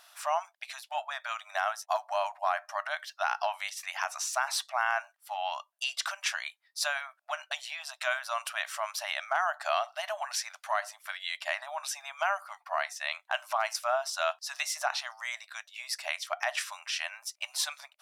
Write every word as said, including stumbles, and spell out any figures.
from, because what we're building now is a worldwide product that obviously has a SaaS plan for each country. So when a user goes onto it from, say, America, they don't want to see the pricing for the U K, they want to see the American pricing, and vice versa. So this is actually a really good use case for edge functions in something